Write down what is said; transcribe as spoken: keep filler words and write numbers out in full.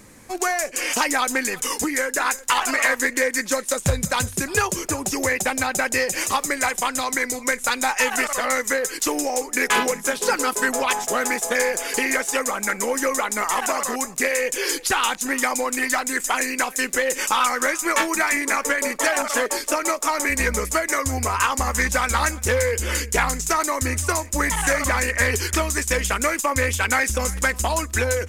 I had me live, we hear that at me every day. The judge a sentence him. No, don't you wait another day. Have me life and all me movements under every survey. Throughout the cold session, if you watch where me say, yes, you run, I know you run, have a good day. Charge me your money and the fine of the pay. Arrest me order in a penitentiary. So no call me name, no spend no rumor, I'm a vigilante. Gangsta no mix up with C I A. Close the station, no information, I suspect foul play.